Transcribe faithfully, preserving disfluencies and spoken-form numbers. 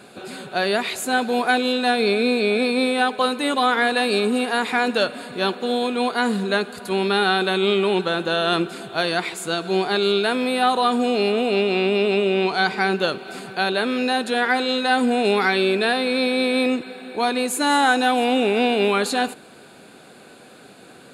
أيحسب أن لن يقدر عليه أحد يقول أهلكت مالا لبدا أيحسب أن لم يره أحد ألم نجعل له عينين ولسانا وشفتين